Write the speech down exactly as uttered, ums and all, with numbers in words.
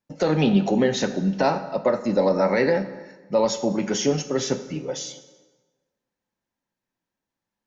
El termini comença a comptar a partir de la darrera de les publicacions preceptives.